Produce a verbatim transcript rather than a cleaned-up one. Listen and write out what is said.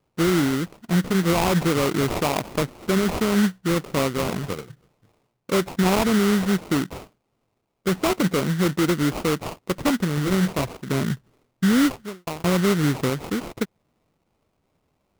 breathe, and congratulate yourself for finishing your program. It's not an easy feat. The second thing would be to research the company you're interested in. Use reliable resources to